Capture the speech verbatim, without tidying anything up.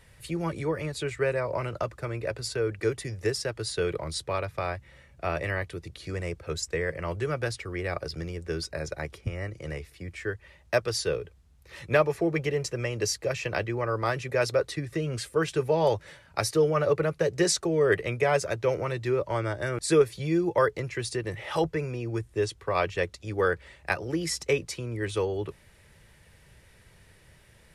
If you want your answers read out on an upcoming episode, go to this episode on Spotify, uh, interact with the Q and A post there, and I'll do my best to read out as many of those as I can in a future episode. Now, before we get into the main discussion, I do want to remind you guys about two things. First of all, I still want to open up that Discord, and guys, I don't want to do it on my own. So if you are interested in helping me with this project, you are at least eighteen years old,